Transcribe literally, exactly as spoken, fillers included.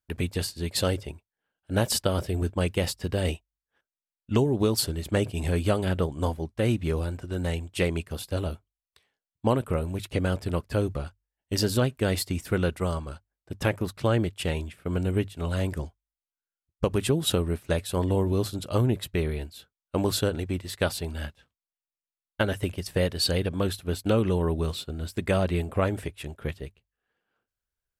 to be just as exciting, and that's starting with my guest today. Laura Wilson is making her young adult novel debut under the name Jamie Costello. Monochrome, which came out in October, is a zeitgeisty thriller drama that tackles climate change from an original angle, but which also reflects on Laura Wilson's own experience, and we'll certainly be discussing that. And I think it's fair to say that most of us know Laura Wilson as the Guardian crime fiction critic.